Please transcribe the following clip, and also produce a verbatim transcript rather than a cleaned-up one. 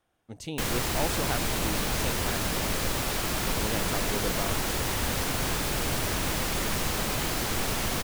seventeen, which also has to do with the same time. We're going to talk a little bit about